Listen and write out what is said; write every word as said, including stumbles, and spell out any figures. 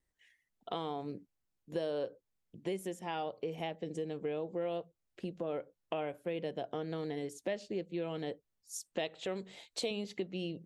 um, the this is how it happens in the real world. People are, are afraid of the unknown, and especially if you're on a spectrum, change could be